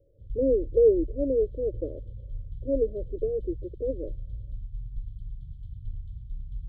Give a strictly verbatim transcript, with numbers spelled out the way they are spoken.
Mary, Mary, tell me yourself, Ralph. Tell me how she bears his displeasure.